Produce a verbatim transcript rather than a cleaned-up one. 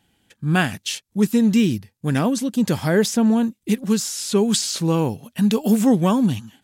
Match with Indeed. When I was looking to hire someone, it was so slow and overwhelming.